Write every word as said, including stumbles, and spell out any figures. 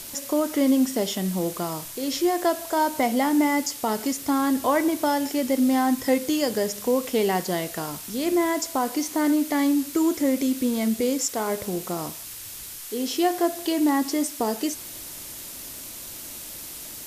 Score training session होगा। Asia cup का पहला मैच पाकिस्तान और नेपाल के दरमियान तीस अगस्त को खेला जाएगा। ये मैच पाकिस्तानी टाइम दो तीस पी एम पे स्टार्ट होगा। एशिया कप के मैचेस पाकिस्तान